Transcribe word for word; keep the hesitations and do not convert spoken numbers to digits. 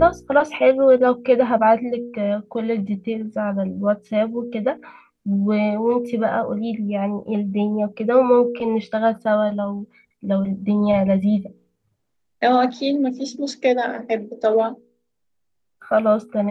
خلاص خلاص حلو، لو كده هبعتلك آه، كل الديتيلز على الواتساب وكده. و- وانتي بقى قوليلي يعني ايه الدنيا وكده، وممكن نشتغل سوا لو لو الدنيا لذيذة. اه اكيد مفيش مشكلة، احب طبعا. خلاص تمام.